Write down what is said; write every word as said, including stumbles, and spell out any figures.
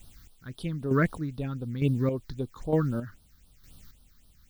I came directly down the main road to the corner